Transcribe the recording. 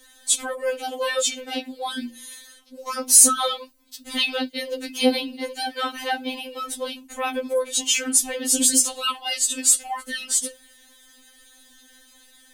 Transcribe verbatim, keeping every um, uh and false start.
Program that allows you to make one lump sum payment in the beginning and then not have any monthly private mortgage insurance payments. There's just a lot of ways to explore things.